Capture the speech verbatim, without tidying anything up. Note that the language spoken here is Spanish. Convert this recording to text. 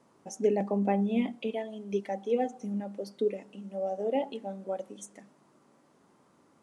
de la compañía eran indicativas de una postura innovadora y vanguardista.